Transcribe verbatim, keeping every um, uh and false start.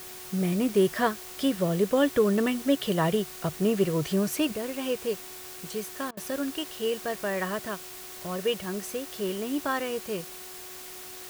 मैंने देखा कि वॉलीबॉल टूर्नामेंट में खिलाड़ी अपने विरोधियों से डर रहे थे, जिसका असर उनके खेल पर पड़ रहा था और वे ढंग से खेल नहीं पा रहे थे।